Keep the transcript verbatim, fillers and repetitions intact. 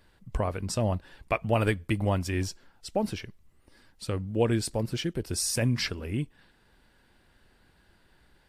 private and so on. But one of the big ones is sponsorship. So what is sponsorship? It's essentially